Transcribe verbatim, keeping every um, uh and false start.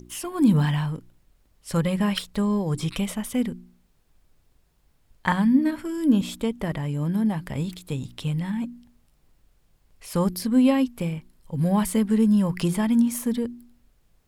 そうに笑う。それが人をおじけさせる。あんな風にしてたら世の中生きていけない。そうつぶやいて思わせぶりに置き去りにする。